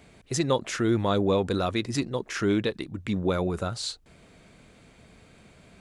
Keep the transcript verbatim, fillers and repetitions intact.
Is it not true, my well-beloved? Is it not true that it would be well with us?